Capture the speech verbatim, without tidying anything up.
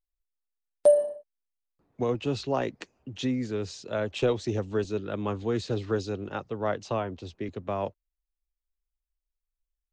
Well, just like Jesus, uh, Chelsea have risen, and my voice has risen at the right time to speak about